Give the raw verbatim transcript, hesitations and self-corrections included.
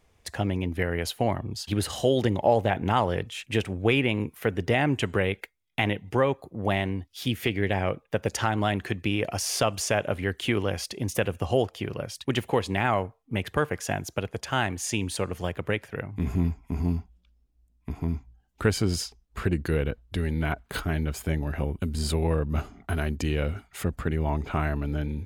coming in various forms. He was holding all that knowledge, just waiting for the dam to break. And it broke when he figured out that the timeline could be a subset of your queue list instead of the whole queue list, which of course now makes perfect sense, but at the time seemed sort of like a breakthrough. Mm-hmm, mm-hmm, mm-hmm. Chris is pretty good at doing that kind of thing where he'll absorb an idea for a pretty long time and then